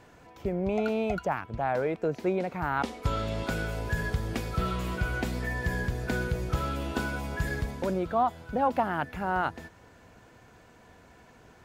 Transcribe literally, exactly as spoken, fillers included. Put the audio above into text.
คิมมี่จาก Diary Tuesday นะครับวันนี้ก็ได้โอกาสค่ะ